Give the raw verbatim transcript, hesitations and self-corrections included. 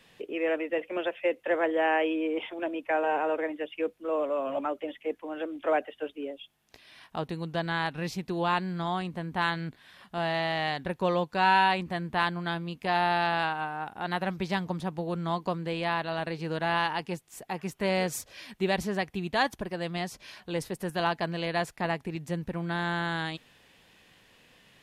I bé, la veritat és que ens ha fet treballar i una mica a l'organització el mal temps que ens hem trobat aquests dies. Heu tingut d'anar resituant, no? Intentant eh, recol·locar, intentant una mica anar trampejant com s'ha pogut, no? Com deia ara la regidora, aquests, aquestes diverses activitats, perquè a més les festes de la Candelera es caracteritzen per una